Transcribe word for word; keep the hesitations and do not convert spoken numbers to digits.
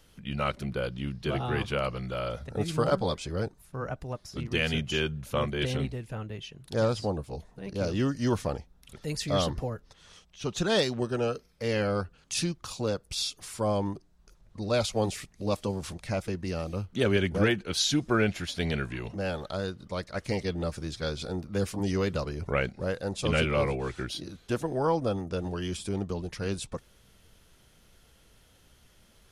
You knocked him dead. You did wow. a great job. And uh, it's for more? epilepsy, right? For epilepsy. The Danny research. Did Foundation. Danny Did Foundation. Yeah, that's wonderful. Thank yeah, you. you. You were funny. Thanks for your um, support. So today we're going to air two clips from the last ones left over from Cafe Bionda. Yeah, we had a great, right? a super interesting interview. Man, I like I can't get enough of these guys, and they're from the U A W, right? Right, and so United Auto Workers. Different world than than we're used to in the building trades, but.